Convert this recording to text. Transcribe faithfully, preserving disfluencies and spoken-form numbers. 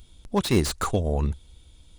What is corn?